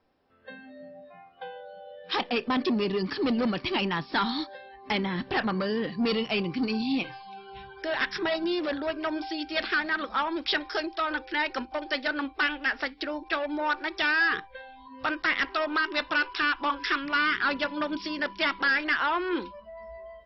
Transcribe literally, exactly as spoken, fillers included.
hai ai ban cho mì rừng không mình luôn mà thế ngày nào xó ai nà prap mà mơ mì rừng ai đừng cái ní cứ ác mày nghi vừa luôn nông xì tiệt hai năm lục ôm xem khơi to nạp này cầm pông tay do nông băng đã sạch trục trâu mọt na cha bàn tay tô mát về prap thà bong khăm la ao dòng nông xì nạp chạp bài na ông